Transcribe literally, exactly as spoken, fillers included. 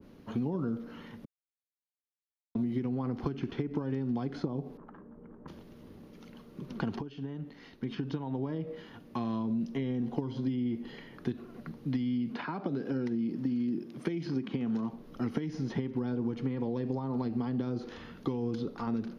working order. You're going to want to put your tape right in like so. Kind of push it in, make sure it's in all the way, um, and of course the the the top of the or the the face of the camera or face of the tape rather, which may have a label on it like mine does, goes on the